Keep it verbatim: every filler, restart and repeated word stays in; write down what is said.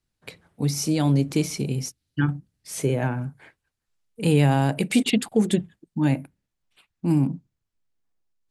Aussi, en été, c'est c'est bien. C'est, euh, et, euh, et puis, tu trouves de... Ouais. Hmm.